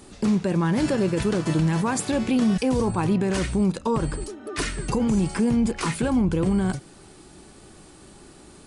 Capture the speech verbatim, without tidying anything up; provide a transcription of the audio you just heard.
În permanentă legătură cu dumneavoastră prin europa liberă punct org. Comunicând, aflăm împreună